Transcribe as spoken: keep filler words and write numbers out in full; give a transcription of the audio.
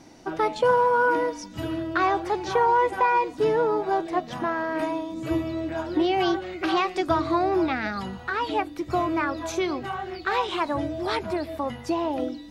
I'll touch yours, I'll touch yours, and you will touch mine. Mary, I have to go home now. I have to go now, too. I had a wonderful day.